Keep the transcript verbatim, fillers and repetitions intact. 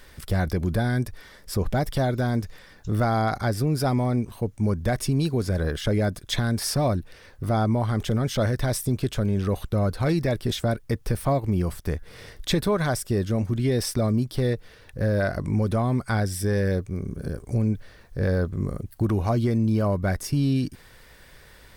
کرده بودند صحبت کردند و از اون زمان خب مدتی میگذره، شاید چند سال، و ما همچنان شاهد هستیم که چنین رخدادهایی در کشور اتفاق میفته. چطور هست که جمهوری اسلامی که مدام از اون گروه‌های نیابتی